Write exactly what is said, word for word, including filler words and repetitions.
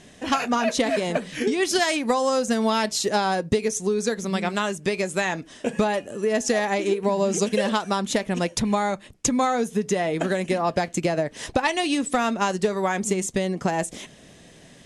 Hot mom check-in. Usually I eat Rolos and watch uh, Biggest Loser because I'm like, I'm not as big as them. But yesterday I ate Rolos looking at Hot Mom check-in. I'm like, tomorrow, tomorrow's the day. We're going to get all back together. But I know you from uh, the Dover Y M C A spin class.